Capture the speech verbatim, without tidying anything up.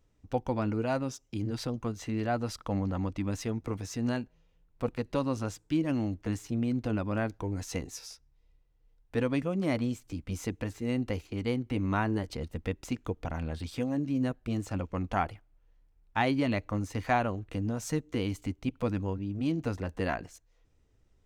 poco valorados y no son considerados como una motivación profesional porque todos aspiran a un crecimiento laboral con ascensos. Pero Begoña Aristi, vicepresidenta y gerente manager de PepsiCo para la región andina, piensa lo contrario. A ella le aconsejaron que no acepte este tipo de movimientos laterales,